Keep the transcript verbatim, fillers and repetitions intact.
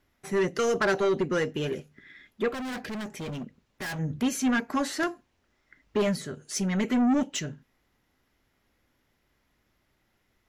de todo para todo tipo de pieles. Yo cuando las cremas tienen tantísimas cosas, pienso, si me meten mucho